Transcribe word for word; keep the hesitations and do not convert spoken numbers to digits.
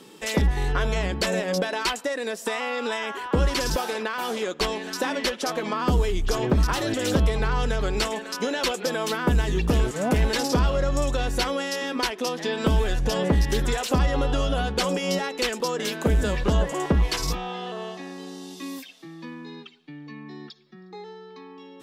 I'm getting better and better, I stayed in the same lane. Booty been fucking, now here go. Savage been trucking my way he go. I just been looking, I'll never know. You never been around, now you close. Came in the spot with a Ruger, somewhere in my clothes, just know it's close. fifty up high, your medulla, don't be acting booty, quick to blow.